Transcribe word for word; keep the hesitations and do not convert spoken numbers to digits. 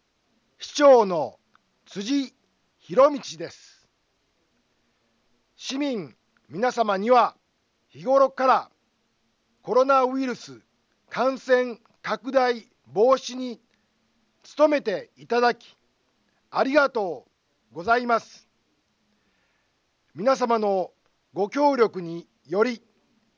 市長の辻博道です。市民皆様には日頃からコロナウイルス感染拡大防止に努めていただきありがとうございます。皆様のご協力により